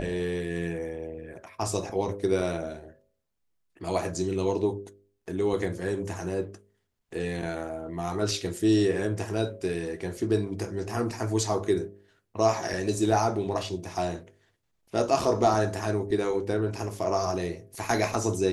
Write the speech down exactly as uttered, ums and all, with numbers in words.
آه، حصل حوار كده مع واحد زميلنا برضو، اللي هو كان في ايام امتحانات. آه، ما عملش، كان في ايام امتحانات، آه، كان في بين امت- امتحان امتحان فسحه وكده. راح آه، نزل يلعب وما راحش الامتحان، فاتاخر بقى على الامتحان وكده، وتقريبا الامتحان فرقع عليه في حاجه حصل زي